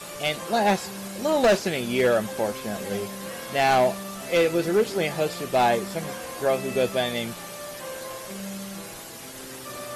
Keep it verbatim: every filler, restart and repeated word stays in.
and last a little less than a year, unfortunately. Now, it was originally hosted by some girl who goes by the name